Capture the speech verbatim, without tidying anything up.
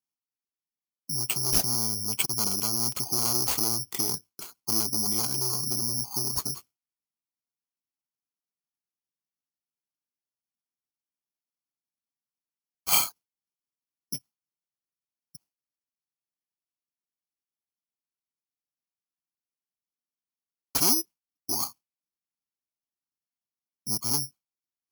Muchas veces, muchos van a realmente jugar algo, solo que por la comunidad de los, de los mismos juegos, ¿sabes? ¿Sí? Guau, vale.